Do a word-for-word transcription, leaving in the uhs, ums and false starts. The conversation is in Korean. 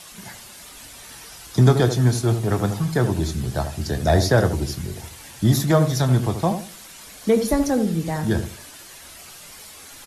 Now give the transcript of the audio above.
김덕기 아침 뉴스 여러분 함께하고 계십니다. 이제 날씨 알아보겠습니다. 이수경 기상 리포터. 네, 기상청입니다. 예.